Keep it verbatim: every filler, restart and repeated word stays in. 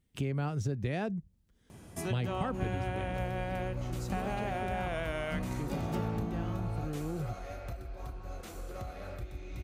came out and said, Dad, the my carpet is bad. So check it out. It was written down through